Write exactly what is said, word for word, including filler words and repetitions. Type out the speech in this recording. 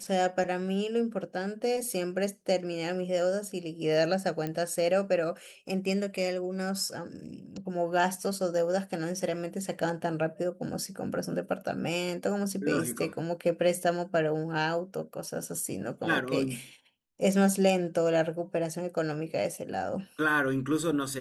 O sea, para mí lo importante siempre es terminar mis deudas y liquidarlas a cuenta cero, pero entiendo que hay algunos am, como gastos o deudas que no necesariamente se acaban tan rápido como si compras un departamento, como si pediste Lógico. como que préstamo para un auto, cosas así, ¿no? Como Claro, que es más lento la recuperación económica de ese lado. claro, incluso no sé.